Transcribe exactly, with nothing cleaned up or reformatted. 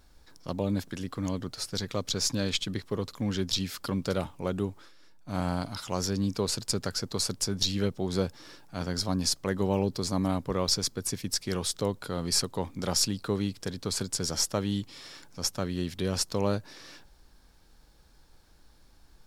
Zabalené v pytlíku na ledu, to jste řekla přesně. A ještě bych podotknul, že dřív, krom teda ledu a chlazení toho srdce, tak se to srdce dříve pouze takzvaně splegovalo, to znamená podal se specifický roztok vysokodraslíkový, který to srdce zastaví, zastaví jej v diastole.